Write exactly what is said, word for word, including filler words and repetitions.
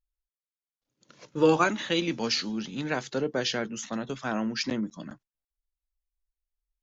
واقعاً خیلی باشعوری. این رفتار بشردوستانه تو فراموش نمیکنم.